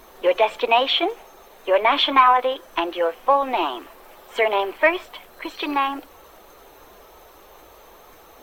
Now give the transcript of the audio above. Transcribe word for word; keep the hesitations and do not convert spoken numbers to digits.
Your destination, your nationality, and your full name. Surname first, Christian name,